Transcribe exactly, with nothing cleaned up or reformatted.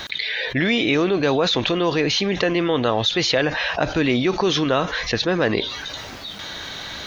Lui et Onogawa sont honorés simultanément d'un rang spécial appelé Yokozuna cette même année.